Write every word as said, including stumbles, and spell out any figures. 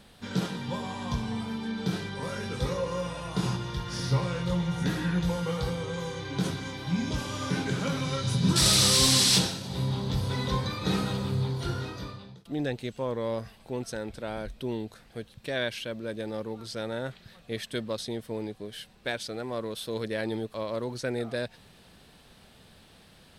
Mindenképp arra koncentráltunk, hogy kevesebb legyen a rockzene, és több a szimfonikus. Persze nem arról szól, hogy elnyomjuk a rockzenét, de